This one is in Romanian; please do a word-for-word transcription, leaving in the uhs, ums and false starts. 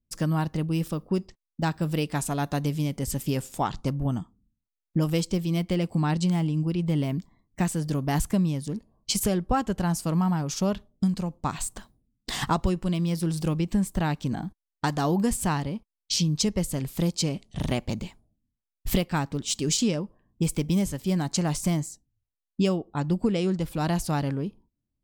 că nu ar trebui făcut dacă vrei ca salata de vinete să fie foarte bună. Lovește vinetele cu marginea lingurii de lemn ca să zdrobească miezul și să îl poată transforma mai ușor într-o pastă. Apoi pune miezul zdrobit în strachină, adaugă sare și începe să-l frece repede. Frecatul, știu și eu, este bine să fie în același sens. Eu aduc uleiul de floarea soarelui,